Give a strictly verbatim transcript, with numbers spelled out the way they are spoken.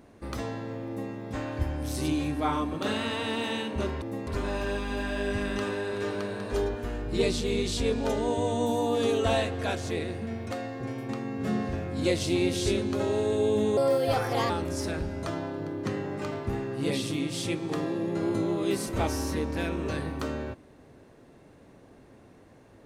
Vzýváme do tvé, Ježíši můj lékaři, Ježíši můj ochránce, Ježíši můj spasiteli.